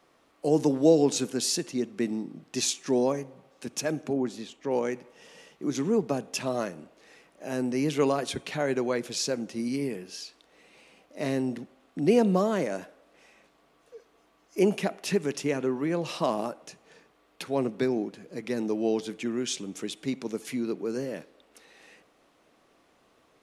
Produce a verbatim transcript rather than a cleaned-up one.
All the walls of the city had been destroyed. The temple was destroyed. It was a real bad time. And the Israelites were carried away for seventy years. And Nehemiah, in captivity, had a real heart to want to build again the walls of Jerusalem for his people, the few that were there.